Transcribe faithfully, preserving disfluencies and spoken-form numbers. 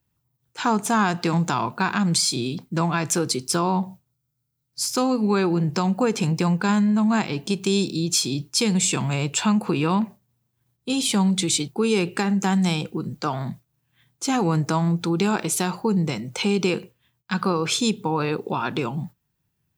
透早、中昼甲暗时拢爱做一组。所有的运动过程中间，拢爱会记得维持正常的喘气哦。以上就是几个简单的运动。这运动除了会使训练体力，还佫有细部的活量。